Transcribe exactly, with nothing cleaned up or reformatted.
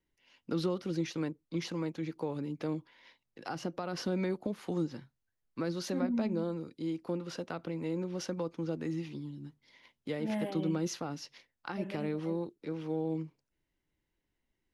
nos outros instrumen- instrumentos de corda. Então, a separação é meio confusa. Mas você vai Uhum. pegando e quando você tá aprendendo, você bota uns adesivinhos, né? E aí fica tudo É, mais fácil. Ai, é cara, eu verdade. vou, eu vou